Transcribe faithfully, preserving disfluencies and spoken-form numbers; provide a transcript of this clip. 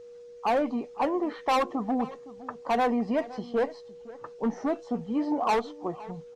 All die angestaute Wut kanalisiert sich jetzt und führt zu diesen Ausbrüchen.